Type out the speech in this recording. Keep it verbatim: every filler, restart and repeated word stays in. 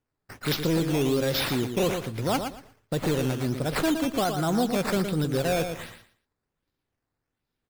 И справедливую Россию просто два, потерян один процент, и по одному проценту набирают